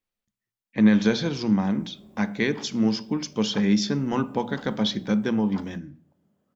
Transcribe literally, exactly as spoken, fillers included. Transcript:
En els éssers humans, aquests músculs posseeixen molt poca capacitat de moviment.